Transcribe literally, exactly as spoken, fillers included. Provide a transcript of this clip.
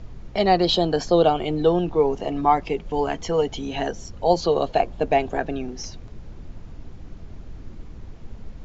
In addition, the slowdown in loan growth and market volatility has also affected the bank revenues.